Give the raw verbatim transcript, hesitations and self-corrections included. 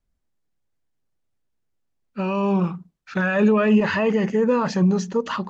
اه، فقالوا اي حاجة كده عشان الناس تضحك